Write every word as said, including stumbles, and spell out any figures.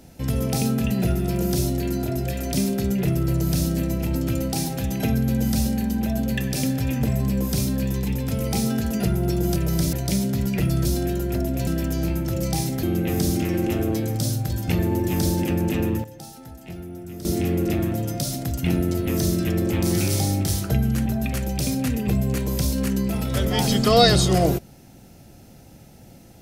Il vincitore è su